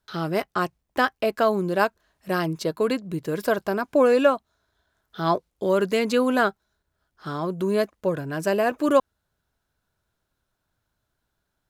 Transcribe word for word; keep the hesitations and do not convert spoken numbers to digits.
हांवें आत्तां एका हुंदराक रांदचे कूडींत भितर सरतना पळयलो. हांव अर्दें जेवलां, हांव दुयेंत पडना जाल्यार पुरो.